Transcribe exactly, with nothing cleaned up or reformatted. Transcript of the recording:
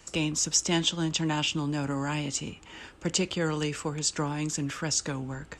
gained substantial international notoriety, particularly for his drawings and fresco work.